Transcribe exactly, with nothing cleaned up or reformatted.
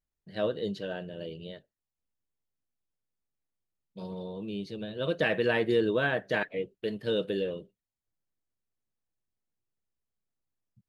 health insurance อะไรอย่างเงี้ยอ๋อมีใช่ไหมแล้วก็จ่ายเป็นรายเดือนหรือว่าจ่ายเป็นเทอมไปเลย